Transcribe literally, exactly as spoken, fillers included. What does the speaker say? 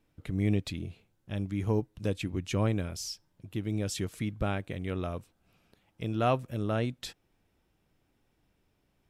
community, and we hope that you would join us, giving us your feedback and your love. In love and light,